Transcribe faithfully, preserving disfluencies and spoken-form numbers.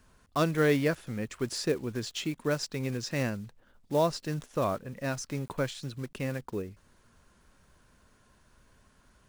Andrei Yefimitch would sit with his cheek resting in his hand, lost in thought and asking questions mechanically.